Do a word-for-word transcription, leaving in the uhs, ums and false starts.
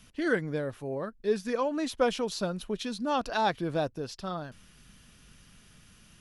Hearing, therefore, is the only special sense which is not active at this time.